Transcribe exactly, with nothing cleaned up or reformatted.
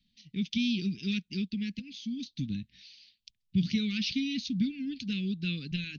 Eu fiquei. Eu, eu, eu tomei até um susto, velho. Porque eu acho que subiu muito da, da, da,